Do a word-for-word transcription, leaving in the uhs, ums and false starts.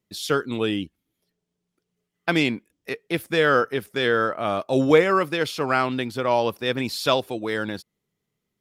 certainly, I mean, if they're if they're uh, aware of their surroundings at all, if they have any self-awareness,